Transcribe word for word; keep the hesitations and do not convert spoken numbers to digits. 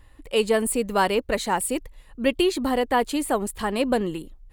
एजन्सीद्वारे प्रशासित ब्रिटीश भारताची संस्थाने बनली.